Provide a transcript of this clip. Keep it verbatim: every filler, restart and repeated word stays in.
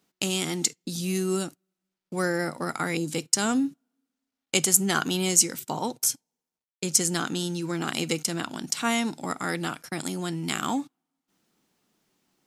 and you were or are a victim, it does not mean it is your fault. It does not mean you were not a victim at one time or are not currently one now.